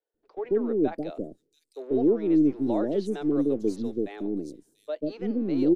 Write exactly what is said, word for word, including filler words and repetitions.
According to Rebecca, the wolverine is the largest member of the weasel family, but even males